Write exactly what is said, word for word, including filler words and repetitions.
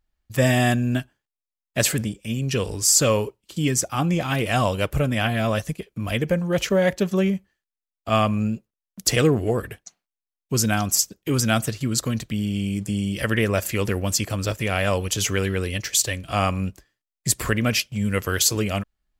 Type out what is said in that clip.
then as for the Angels, so he is on the I L, got put on the I L. I think it might have been retroactively. Um, Taylor Ward was announced. It was announced that he was going to be the everyday left fielder once he comes off the I L, which is really, really interesting. Um, he's pretty much universally un-